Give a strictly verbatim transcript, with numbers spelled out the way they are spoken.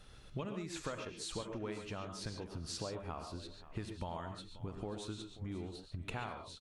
One of these freshets swept away John Singleton's slave houses, his barns with horses, mules, and cows.